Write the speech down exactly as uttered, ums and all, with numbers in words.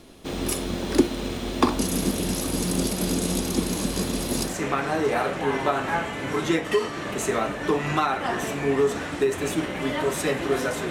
Semana de Arte Urbana, un proyecto que se va a tomar los muros de este circuito centro de la ciudad.